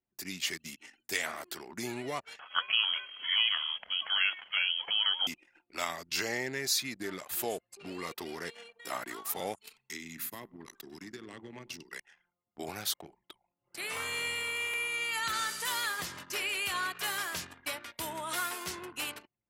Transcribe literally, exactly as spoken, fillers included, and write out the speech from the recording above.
attrice di teatro lingua, la genesi del fabulatore Dario Fo e i fabulatori del Lago Maggiore. Buon ascolto.